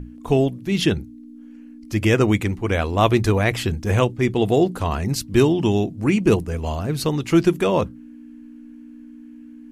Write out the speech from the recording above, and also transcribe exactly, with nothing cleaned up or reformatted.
called Vision. Together we can put our love into action to help people of all kinds build or rebuild their lives on the truth of God.